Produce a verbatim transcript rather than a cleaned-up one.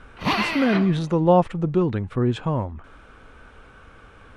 This man uses the loft of the building for his home.